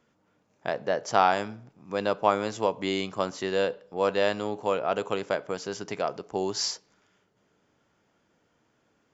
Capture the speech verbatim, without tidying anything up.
at that time when the appointments were being considered were there no other qualified persons to take up the posts